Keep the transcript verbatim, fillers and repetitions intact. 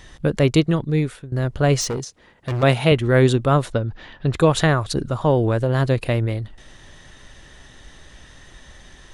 but they did not move from their places, and my head rose above them, and got out at the hole where the ladder came in.